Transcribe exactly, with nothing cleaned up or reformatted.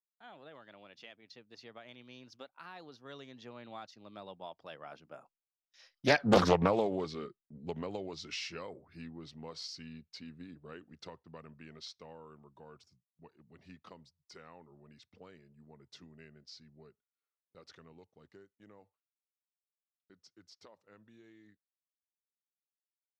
Oh, well, they weren't going to win a championship this year by any means, but I was really enjoying watching LaMelo Ball play Raja Bell. Yeah, but LaMelo was a LaMelo was a show. He was must-see T V, right? We talked about him being a star in regards to what, when he comes down or when he's playing, you want to tune in and see what that's going to look like. It, you know, it's it's tough. N B A